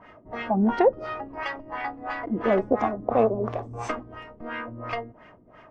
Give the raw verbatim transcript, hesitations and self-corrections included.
fold it and place it on tray like this.